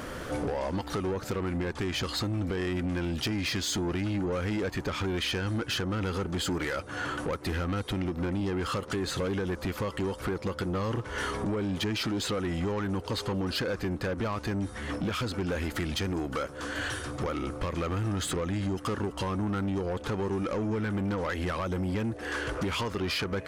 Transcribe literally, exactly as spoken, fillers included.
ومقتل أكثر من مئتي شخص بين الجيش السوري وهيئة تحرير الشام شمال غرب سوريا، واتهامات لبنانية بخرق إسرائيل لاتفاق وقف إطلاق النار، والجيش الإسرائيلي يعلن قصف منشأة تابعة لحزب الله في الجنوب. والبرلمان الأسترالي يقر قانونا يعتبر الأول من نوعه عالميا بحظر الشبكات